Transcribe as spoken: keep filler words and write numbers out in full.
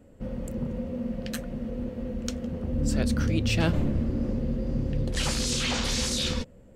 So it's creature.